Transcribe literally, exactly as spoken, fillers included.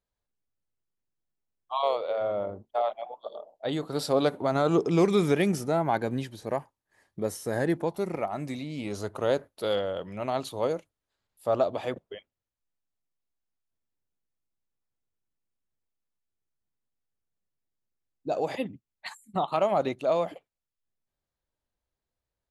اه آه، بتاع اللي هو- ايوه كنت لسه هقول لك انا لورد اوف ذا رينجز ده ما عجبنيش بصراحه. بس هاري بوتر عندي ليه ذكريات آه، من وانا عيل صغير، فلا بحبه يعني. لا وحلو. حرام عليك، لا هو حلو.